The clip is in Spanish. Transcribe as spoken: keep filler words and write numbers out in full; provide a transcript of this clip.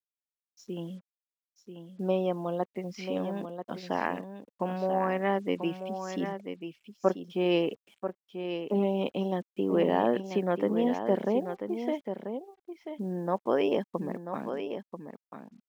Sí, sí, Me llamó la me atención, llamó la o sea, atención, o cómo sea, era de cómo difícil, era de difícil, porque porque eh, en la eh, antigüedad, en la si no tenías antigüedad, si terreno, no tenías dice, terreno, dice, no podías comer no pan. podías comer pan.